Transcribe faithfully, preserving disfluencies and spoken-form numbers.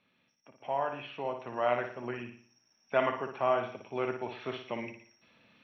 The party sought to radically democratize the political system.